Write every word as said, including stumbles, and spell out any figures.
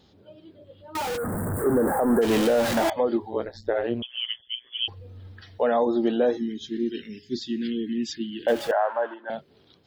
إن الحمد لله نحمده ونستعينه ونعوذ بالله من شرور أنفسنا ومن سيئات أعمالنا